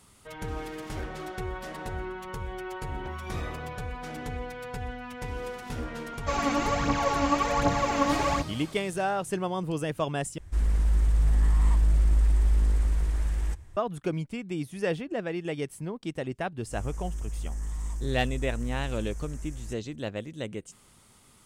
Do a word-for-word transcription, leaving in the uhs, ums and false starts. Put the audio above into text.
Il est quinze heures, c'est le moment de vos informations. Part du comité des usagers de la vallée de la Gatineau qui est à l'étape de sa reconstruction. L'année dernière, le comité d'usagers de la vallée de la Gatineau